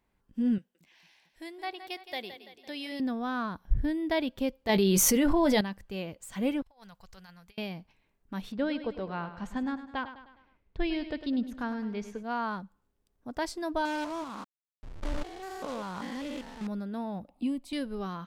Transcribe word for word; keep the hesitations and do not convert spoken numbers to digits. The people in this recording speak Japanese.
うん。踏んだり蹴ったりというのは、踏んだり蹴ったりする方じゃなくてされる方のことなので、まあ、ひどいことが重なったという時に使うんですが、私の場合はものの YouTube は